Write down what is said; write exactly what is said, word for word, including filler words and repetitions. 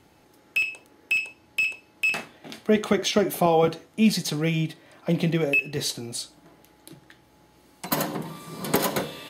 Very quick, straightforward, easy to read, and you can do it at a distance.